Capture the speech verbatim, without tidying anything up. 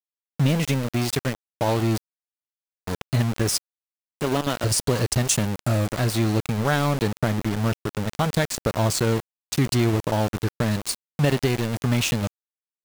managing these different qualities and this dilemma of split attention of as you're looking around and trying to be immersed within the context, but also to deal with all the different metadata information